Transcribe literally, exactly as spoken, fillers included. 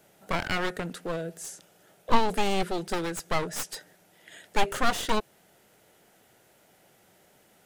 by arrogant words. All the evildoers boast. They crush